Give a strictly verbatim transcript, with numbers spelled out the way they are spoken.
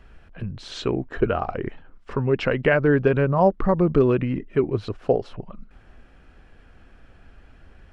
And so could I, from which I gathered that in all probability it was a false one.